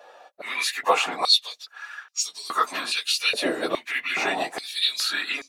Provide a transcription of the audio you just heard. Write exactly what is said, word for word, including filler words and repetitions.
Вылазки пошли на спад, что было как нельзя кстати ввиду приближения конференции и